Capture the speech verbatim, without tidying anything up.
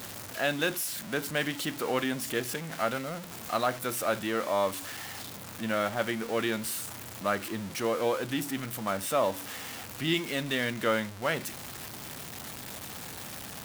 And let's let's maybe keep the audience guessing. I don't know. I like this idea of, you know, having the audience like enjoy, or at least even for myself, being in there and going, wait,